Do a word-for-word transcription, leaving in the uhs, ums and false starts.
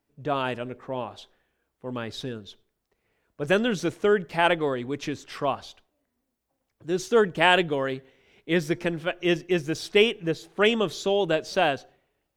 died on the cross for my sins. But then there's the third category, which is trust. This third category is the conf- is, is the state, this frame of soul that says,